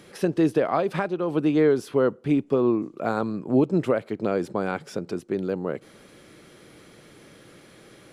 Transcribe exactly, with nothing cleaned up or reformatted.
Accent is there. I've had it over the years where people um, wouldn't recognise my accent as being Limerick.